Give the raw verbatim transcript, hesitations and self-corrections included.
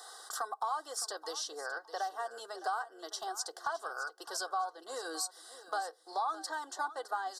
from August of this year that I hadn't even gotten a chance to cover because of all the news, but longtime Trump advisor